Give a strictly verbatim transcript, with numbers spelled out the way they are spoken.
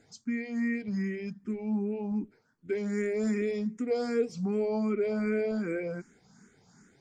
Espírito, dentro és moré.